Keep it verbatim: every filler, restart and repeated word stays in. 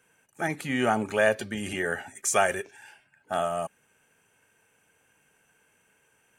Thank you. I'm glad to be here. Excited. Uh,